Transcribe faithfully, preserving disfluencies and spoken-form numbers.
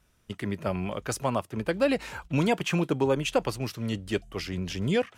там, космонавтами и так далее. У меня почему-то была мечта, потому что у меня дед тоже инженер,